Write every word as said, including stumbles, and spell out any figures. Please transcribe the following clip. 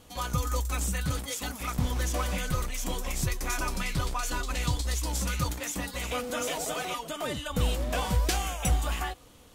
Malo lo cancelo, llega el flaco de sueño, los ritmos dice caramelo, palabreo de su suelo que se levanta del suelo. Esto no es lo mismo.